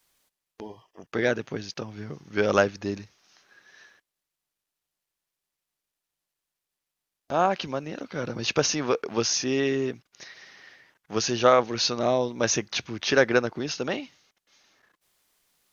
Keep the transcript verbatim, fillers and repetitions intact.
Pô, vou pegar depois então, ver, ver a live dele. Ah, que maneiro, cara. Mas tipo assim, vo- você. Você joga profissional, mas você, tipo, tira grana com isso também?